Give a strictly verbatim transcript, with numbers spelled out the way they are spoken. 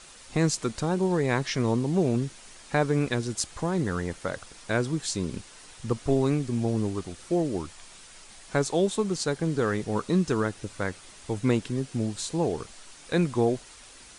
hence the tidal reaction on the moon having as its primary effect, as we've seen, the pulling the moon a little forward, has also the secondary or indirect effect of making it move slower and go